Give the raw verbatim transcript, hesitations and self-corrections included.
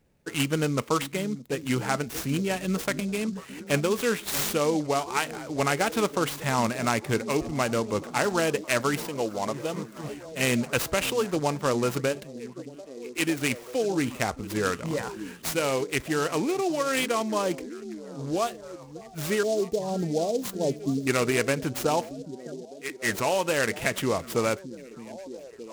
even in the first game that you haven't seen yet in the second game, and those are so well. I when I got to the first town and I could open my notebook, I read every single one of them, and especially the one for Elizabeth. It is a full recap of Zero Dawn. Yeah. So if you're a little worried on like what Zero Dawn was, like the, you know, the event itself, it, it's all there to catch you up. So that's